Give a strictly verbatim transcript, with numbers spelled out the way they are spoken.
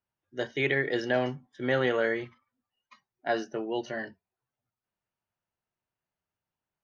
The theatre is known familiarly as the Wiltern.